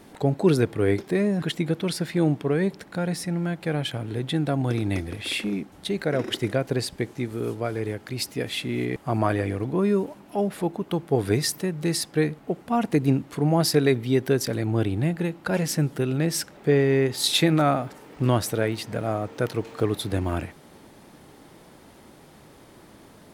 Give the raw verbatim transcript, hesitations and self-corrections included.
concurs de proiecte, câștigător să fie un proiect care se numea chiar așa, Legenda Mării Negre. Și cei care au câștigat, respectiv Valeria Cristia și Amalia Iorgoiu, au făcut o poveste despre o parte din frumoasele vietăți ale Mării Negre care se întâlnesc pe scena noastră aici de la Teatrul Căluțul de Mare.